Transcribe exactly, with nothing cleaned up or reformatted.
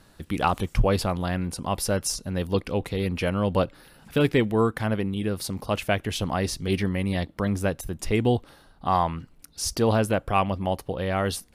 They've beat Optic twice on land in some upsets, and they've looked okay in general, but I feel like they were kind of in need of some clutch factor, some ice. Major Maniac brings that to the table. Um, still has that problem with multiple A Rs.